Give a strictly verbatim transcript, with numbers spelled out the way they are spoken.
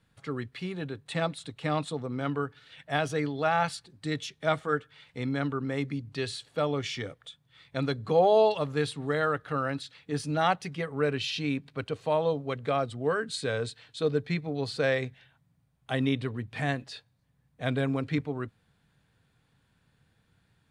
After repeated attempts to counsel the member, as a last-ditch effort, a member may be disfellowshipped. And the goal of this rare occurrence is not to get rid of sheep, but to follow what God's word says so that people will say, I need to repent. And then when people repent,